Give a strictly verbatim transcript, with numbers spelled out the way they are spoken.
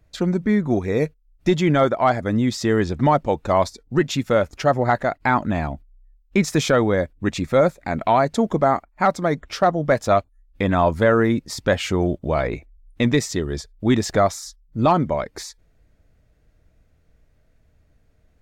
It's from The Bugle here. Did you know that I have a new series of my podcast, Richie Firth Travel Hacker, out now? It's the show where Richie Firth and I talk about how to make travel better in our very special way. In this series, we discuss Lime bikes.